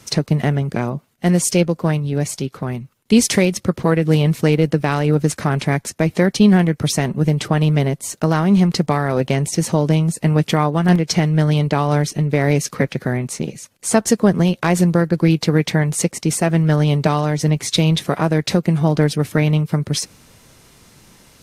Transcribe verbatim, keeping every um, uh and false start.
token M and G O, and the stablecoin U S D Coin. These trades purportedly inflated the value of his contracts by thirteen hundred percent within twenty minutes, allowing him to borrow against his holdings and withdraw one hundred ten million dollars in various cryptocurrencies. Subsequently, Eisenberg agreed to return sixty-seven million dollars in exchange for other token holders refraining from pursuing